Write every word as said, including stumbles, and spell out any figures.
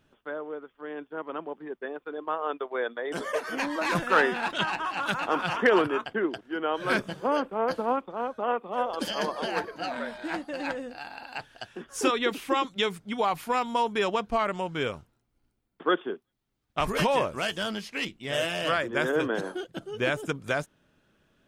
Fairweather friend jumping. I'm over here dancing in my underwear, neighbor. Like I'm crazy. I'm killing it too. You know, I'm like, ha, ha, ha, ha, ha, ha. I'm, I'm, I'm right. So you're from you're you are from Mobile. What part of Mobile? Pritchard. Of Pritchard, course, right down the street. Yeah, right. That's yeah, the, man. That's the that's.